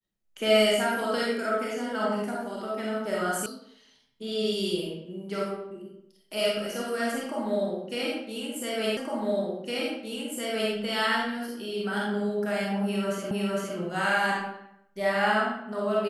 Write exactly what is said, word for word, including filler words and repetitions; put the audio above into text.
Que esa foto yo creo que esa es la única foto que nos quedó así. Y yo, eh, eso fue hace como, ¿qué? Quince veinte años y más nunca hemos ido a ese lugar. Ya no volví.